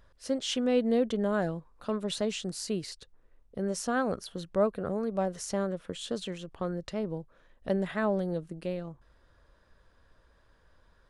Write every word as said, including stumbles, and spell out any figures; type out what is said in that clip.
Since she made no denial, conversation ceased, and the silence was broken only by the sound of her scissors upon the table and the howling of the gale.